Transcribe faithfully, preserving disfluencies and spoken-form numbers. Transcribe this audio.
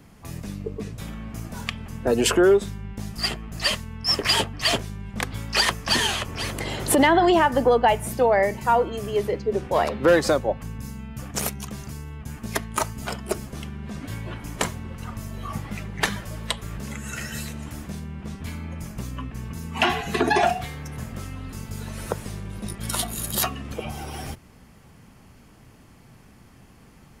Add your screws. So now that we have the glow guide stored, how easy is it to deploy? Very simple.